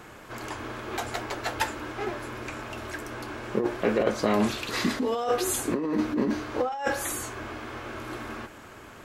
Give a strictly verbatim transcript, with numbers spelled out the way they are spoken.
Oh, I got some. Whoops. Whoops.